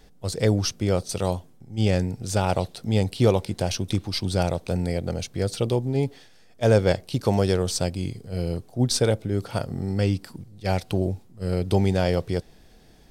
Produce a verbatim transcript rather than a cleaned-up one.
az é u-s piacra milyen zárat, milyen kialakítású típusú zárat lenne érdemes piacra dobni. Eleve kik a magyarországi kulcsszereplők, melyik gyártó dominálja a piac.